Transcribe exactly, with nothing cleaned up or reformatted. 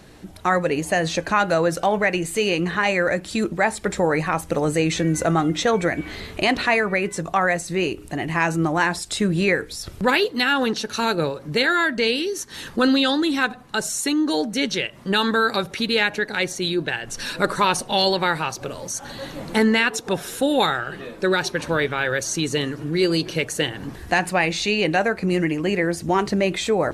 Arwady says Chicago is already seeing higher acute respiratory hospitalizations among children and higher rates of R S V than it has in the last two years. Right now in Chicago, there are days when we only have a single digit number of pediatric I C U beds across all of our hospitals. And that's before the respiratory virus season really kicks in. That's why she and other community leaders want to make sure